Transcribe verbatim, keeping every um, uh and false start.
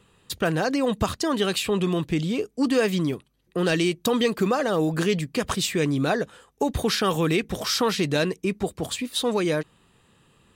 Esplanade et on partait en direction de Montpellier ou de Avignon. On allait tant bien que mal, hein, au gré du capricieux animal, au prochain relais pour changer d'âne et pour poursuivre son voyage.